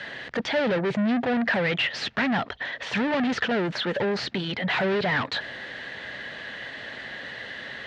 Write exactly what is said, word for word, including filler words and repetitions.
The tailor with newborn courage sprang up, threw on his clothes with all speed, and hurried out.